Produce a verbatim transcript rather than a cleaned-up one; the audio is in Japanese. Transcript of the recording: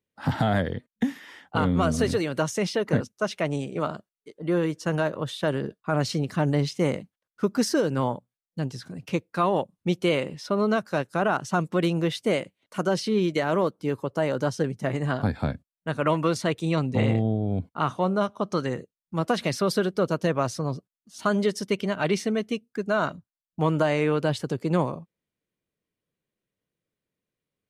はい。あ、うん、まあ、それちょっと今脱線しちゃうけど、はい、確かに今、良一さんがおっしゃる話に関連して、複数の、なんていうんですかね、結果を見て、その中からサンプリングして、正しいであろうっていう答えを出すみたいな、はいはい、なんか論文最近読んで、あ、こんなことで、まあ確かにそうすると、例えばその算術的なアリスメティックな問題を出した時の